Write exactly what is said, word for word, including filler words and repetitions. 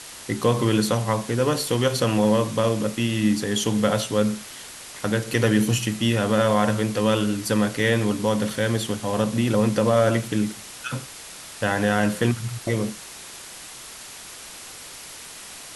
الكوكب اللي صح وكده. بس وبيحصل مغامرات بقى، ويبقى فيه زي ثقب أسود، حاجات كده بيخش فيها بقى. وعارف انت بقى الزمكان والبعد الخامس والحوارات دي، لو انت بقى ليك في ال... يعني الفيلم هيعجبك.